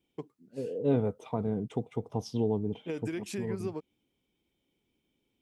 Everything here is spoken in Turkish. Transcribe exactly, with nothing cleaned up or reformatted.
Çok E, evet hani çok çok tatsız olabilir. ya Çok direkt tatsız şey olabilir. göze bak.